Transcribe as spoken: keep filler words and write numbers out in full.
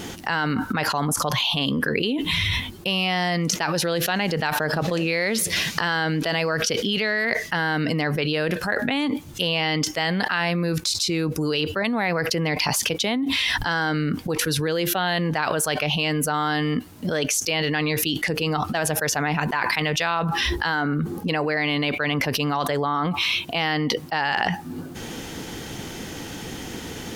Um, my column was called Hangry, and that was really fun. I did that for a couple of years. Um, then I worked at Eater um, in their video department, and then I moved to Blue Apron, where I worked in their test kitchen, um, which was really fun. That was like a hands-on, like standing on your feet cooking. All, that was the first time I had that kind of job, um, you know, wearing an apron and cooking all day long. And uh